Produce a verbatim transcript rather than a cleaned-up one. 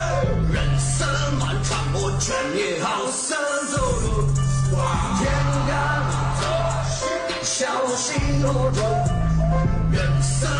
人生漫长，我劝你好生走路，往天涯路走，小心落舟。人生